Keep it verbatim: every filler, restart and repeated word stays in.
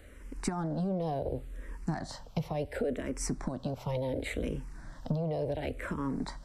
John, you know that if I could, I'd support you financially, and you know that I can't.